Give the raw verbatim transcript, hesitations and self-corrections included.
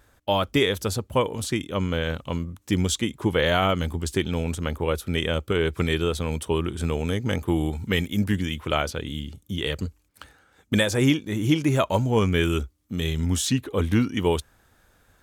Og derefter så prøv at se, om, øh, om det måske kunne være, at man kunne bestille nogen, så man kunne returnere på, på nettet, og sådan nogle trådløse nogen, ikke? Man kunne med en indbygget equalizer i, i appen. Men altså hele, hele det her område med, med musik og lyd i vores